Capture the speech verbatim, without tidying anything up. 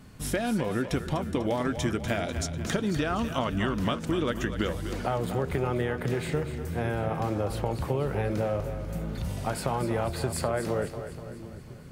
Fan motor to pump the water to the pads, cutting down on your monthly electric bill. I was working on the air conditioner, uh, on the swamp cooler, and uh, I saw on the opposite side where it